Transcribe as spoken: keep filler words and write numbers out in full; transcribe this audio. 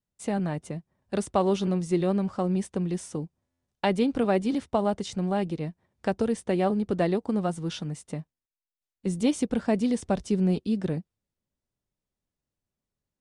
пансионате, расположенном в зеленом холмистом лесу, а день проводили в палаточном лагере, который стоял неподалеку на возвышенности. Здесь и проходили спортивные игры,